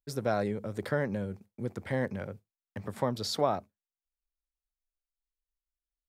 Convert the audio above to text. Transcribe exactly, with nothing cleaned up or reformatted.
the value of the current node with the parent node and performs a swap